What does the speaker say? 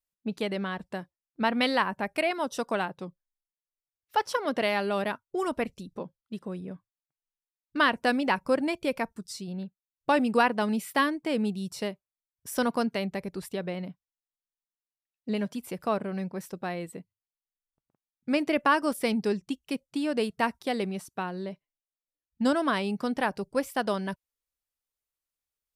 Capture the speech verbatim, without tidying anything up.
mi chiede Marta. Marmellata, crema o cioccolato? Facciamo tre allora, uno per tipo, dico io. Marta mi dà cornetti e cappuccini, poi mi guarda un istante e mi dice: sono contenta che tu stia bene. Le notizie corrono in questo paese. Mentre pago sento il ticchettio dei tacchi alle mie spalle. Non ho mai incontrato questa donna